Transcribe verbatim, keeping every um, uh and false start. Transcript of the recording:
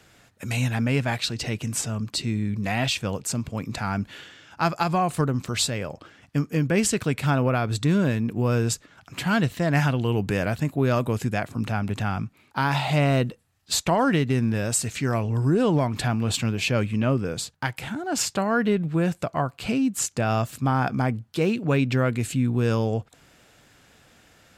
man, I may have actually taken some to Nashville at some point in time. I've, I've offered them for sale. And, and basically kind of what I was doing was I'm trying to thin out a little bit. I think we all go through that from time to time. I had started in this, if you're a real long time listener of the show, you know this. I kind of started with the arcade stuff, my, my gateway drug, if you will.